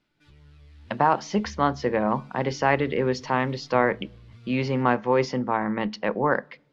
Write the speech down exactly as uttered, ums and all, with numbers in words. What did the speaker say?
About six months ago, I decided it was time to start using my voice environment at work.